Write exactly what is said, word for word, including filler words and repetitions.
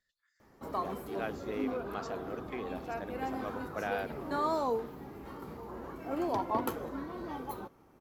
Irse más al norte y las están empezando a comprar. No.